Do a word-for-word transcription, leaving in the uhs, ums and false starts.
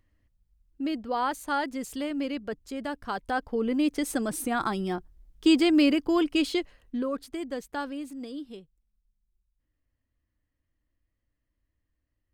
में दुआस हा जिसलै मेरे बच्चे दा खाता खोह्लने च समस्यां आइयां की जे मेरे कोल किश लोड़चदे दस्तावेज नेईं हे।